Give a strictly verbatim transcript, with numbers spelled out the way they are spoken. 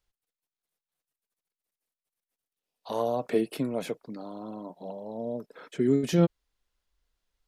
아, 베이킹을 하셨구나. 어, 저 요즘